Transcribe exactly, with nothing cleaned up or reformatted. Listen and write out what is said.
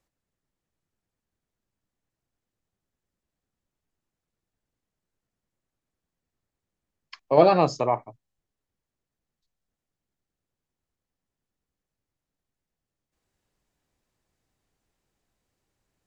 ولا انا الصراحه.